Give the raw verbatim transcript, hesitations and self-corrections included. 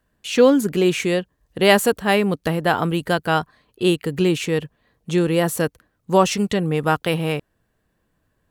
شؤلز glacier ریاستہائے متحدہ امریکا کا ایک گلیشیر جو ریاست واشنگٹن میں واقع ہے۔